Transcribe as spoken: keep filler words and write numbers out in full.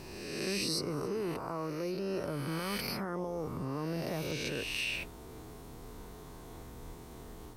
Our Lady of Mount Carmel Roman Catholic Church.